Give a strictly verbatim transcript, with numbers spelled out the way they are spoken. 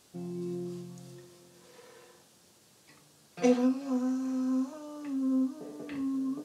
If I'm